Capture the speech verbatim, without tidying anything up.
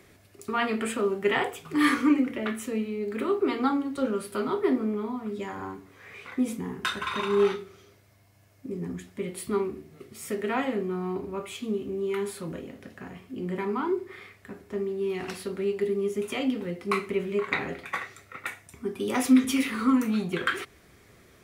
Ваня пошел играть, он играет в свою игру, она у меня тоже установлена, но я не знаю, как-то мне, не знаю, может перед сном сыграю, но вообще не, не особо я такая игроман, как-то меня особо игры не затягивают и не привлекают. Вот и я смонтировала видео.